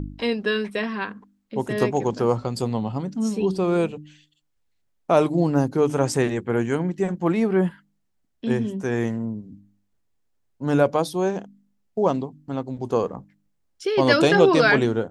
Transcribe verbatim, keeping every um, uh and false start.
Entonces, ajá, eso es Poquito a lo que poco te pasa. vas cansando más. A mí también me gusta ver Sí. alguna que otra serie, pero yo en mi tiempo libre, Ujú. este, me la paso es jugando en la computadora. Sí, ¿te Cuando gusta tengo tiempo jugar? libre.